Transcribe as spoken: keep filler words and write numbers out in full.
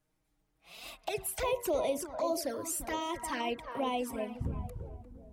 Its title is also "Startide Rising".